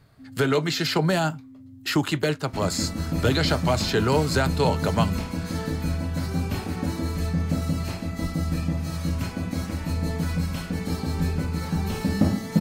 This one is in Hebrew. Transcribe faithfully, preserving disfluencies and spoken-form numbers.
ולא מי ששומע שהוא קיבל את הפרס. ברגע שהפרס שלו, זה התואר, גמרנו.